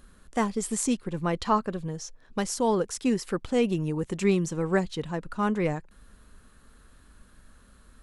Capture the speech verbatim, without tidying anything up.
That is the secret of my talkativeness, my sole excuse for plaguing you with the dreams of a wretched hypochondriac.